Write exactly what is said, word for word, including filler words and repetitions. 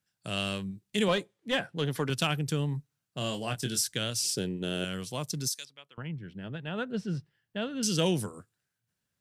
um, anyway, yeah, looking forward to talking to him. Uh, a lot to discuss, and uh, there's lots to discuss about the Rangers now that now that this is now that this is over.